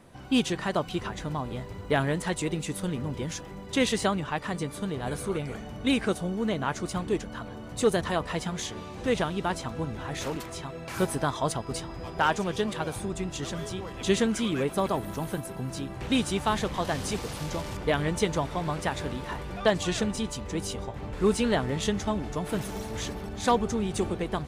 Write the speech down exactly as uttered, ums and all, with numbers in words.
一直开到皮卡车冒烟，两人才决定去村里弄点水。这时小女孩看见村里来了苏联人，立刻从屋内拿出枪对准他们。就在她要开枪时，队长一把抢过女孩手里的枪，可子弹好巧不巧打中了侦察的苏军直升机。直升机以为遭到武装分子攻击，立即发射炮弹击毁村庄。两人见状慌忙驾车离开，但直升机紧追其后。如今两人身穿武装分子的服饰，稍不注意就会被当